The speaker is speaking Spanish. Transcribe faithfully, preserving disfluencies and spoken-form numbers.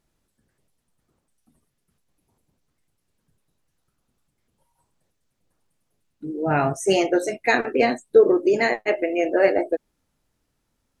Wow, sí, entonces cambias tu rutina dependiendo de la